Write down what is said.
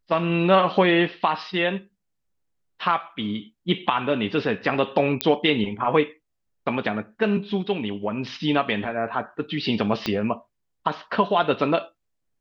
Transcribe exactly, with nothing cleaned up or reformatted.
真的会发现它比一般的你这些这样的动作电影，它会怎么讲呢？更注重你文戏那边，它它它的剧情怎么写嘛？它刻画的真的